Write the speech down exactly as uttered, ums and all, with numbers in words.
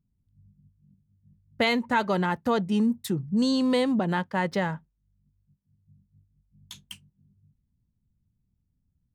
Pentagon atọ dị ntu n'ime mgbanaka aja a.